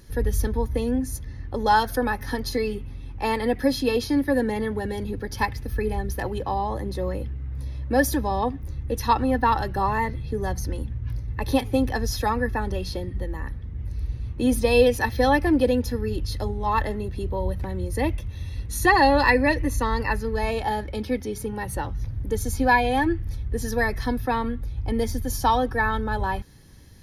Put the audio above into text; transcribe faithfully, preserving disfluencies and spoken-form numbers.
for the simple things, a love for my country, and an appreciation for the men and women who protect the freedoms that we all enjoy. Most of all, they taught me about a God who loves me. I can't think of a stronger foundation than that. These days, I feel like I'm getting to reach a lot of new people with my music, so I wrote the song as a way of introducing myself. This is who I am, this is where I come from, and this is the solid ground my life